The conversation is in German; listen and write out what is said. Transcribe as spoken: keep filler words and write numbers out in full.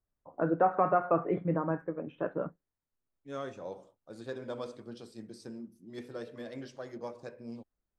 Also das war das, was ich mir damals gewünscht hätte. Ja, ich auch. Also ich hätte mir damals gewünscht, dass sie ein bisschen mir vielleicht mehr Englisch beigebracht hätten